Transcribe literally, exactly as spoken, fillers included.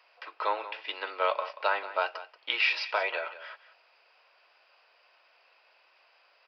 to count the number of times that each spider